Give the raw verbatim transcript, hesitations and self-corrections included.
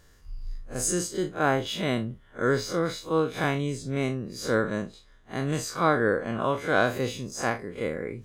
Assisted by Chen, a resourceful Chinese manservant, and Miss Carter, an ultra-efficient secretary.